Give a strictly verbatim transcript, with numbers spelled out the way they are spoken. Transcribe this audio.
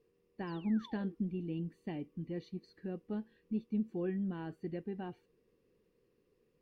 Darum standen die Längsseiten der Schiffskörper nicht im vollen Maße der Bewaffnung.